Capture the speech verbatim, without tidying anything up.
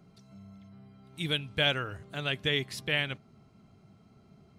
even better, and like they expand